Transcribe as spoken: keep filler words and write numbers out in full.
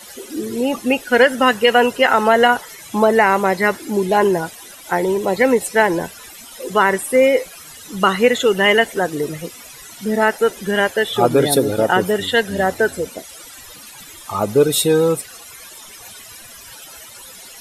मी मी खरंच भाग्यवान की आम्हाला मला माझ्या मुलांना आणि माझ्या मिस्टरांना वारसे बाहेर शोधायलाच लागले नाही. घरातच घरातच आदर्श घरात आदर्श घरातच होता. आदर्श